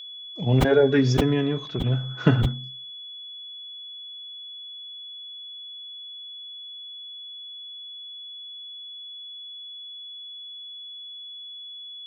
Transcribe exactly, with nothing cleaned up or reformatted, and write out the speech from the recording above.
Onu herhalde izlemeyen yoktur ya.